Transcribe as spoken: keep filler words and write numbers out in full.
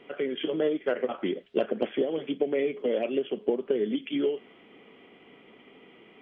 atención médica rápida, la capacidad de un equipo médico de darle soporte de líquidos,